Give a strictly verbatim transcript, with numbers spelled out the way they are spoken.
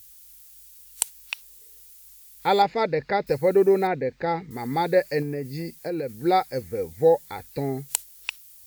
Alafa deka teƒe ɖoɖo na ɖeka mama ɖe ene dzi ele bla eve vɔ atɔ̃.